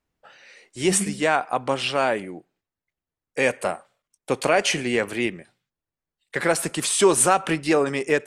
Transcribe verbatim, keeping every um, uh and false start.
Если Мгм. я обожаю это, то трачу ли я время? Как раз таки все за пределами этого